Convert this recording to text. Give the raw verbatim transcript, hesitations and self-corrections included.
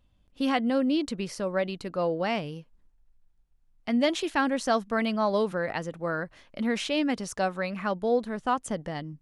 He had no need to be so ready to go away. And then she found herself burning all over, as it were, in her shame at discovering how bold her thoughts had been.